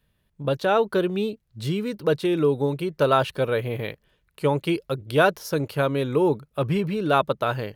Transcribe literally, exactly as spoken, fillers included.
बचावकर्मी जीवित बचे लोगों की तलाश कर रहे हैं, क्योंकि अज्ञात संख्या में लोग अभी भी लापता हैं।